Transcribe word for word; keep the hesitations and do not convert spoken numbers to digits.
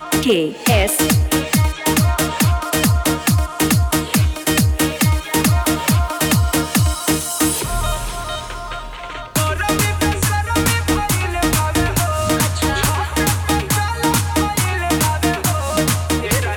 K S